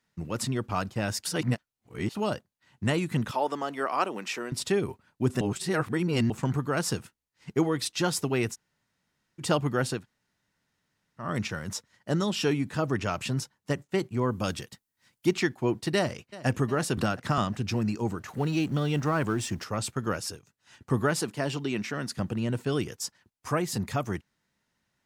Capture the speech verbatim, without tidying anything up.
What's in your podcast? Like, wait, what? Now you can call them on your auto insurance too with the premium from Progressive. It works just the way it's. You tell Progressive car insurance, and they'll show you coverage options that fit your budget. Get your quote today at Progressive dot com to join the over twenty-eight million drivers who trust Progressive. Progressive Casualty Insurance Company and Affiliates. Price and coverage